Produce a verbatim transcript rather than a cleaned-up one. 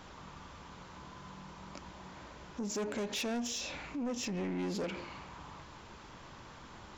закачать на телевизор